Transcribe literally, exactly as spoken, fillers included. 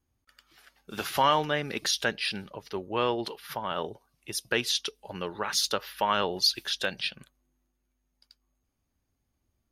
The filename extension of the world file is based on the raster files extension.